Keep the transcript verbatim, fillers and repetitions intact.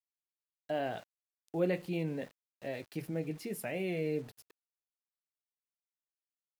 آه ولكن آه كيف ما قلتي صعيب